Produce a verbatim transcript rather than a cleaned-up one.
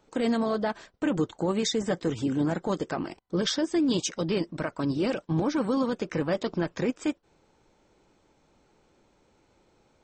Україна молода прибутковіший за торгівлю наркотиками. Лише за ніч один браконьєр може виловити креветок на тридцять